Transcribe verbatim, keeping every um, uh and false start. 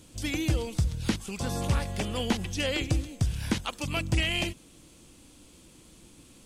feels. So just like an O J, I put my game